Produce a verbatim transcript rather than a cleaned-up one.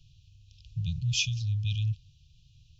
Бегущий в лабиринт.